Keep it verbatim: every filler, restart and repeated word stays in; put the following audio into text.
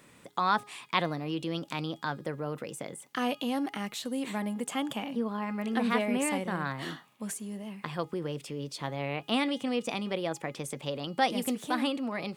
off. Adeline, are you doing any of the road races? I am actually running the ten K. You are. I'm running the I'm half very marathon. Excited. We'll see you there. I hope we wave to each other, and we can wave to anybody else participating. But yes, you can, can find more information